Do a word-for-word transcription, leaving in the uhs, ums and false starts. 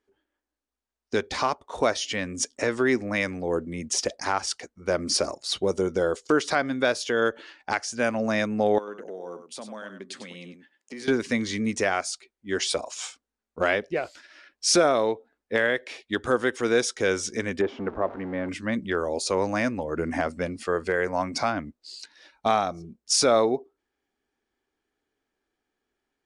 the top questions every landlord needs to ask themselves, whether they're a first-time investor, accidental landlord, or somewhere in between. These are the things you need to ask yourself, right? Yeah. So, Eric, you're perfect for this because in addition to property management, you're also a landlord and have been for a very long time. Um, so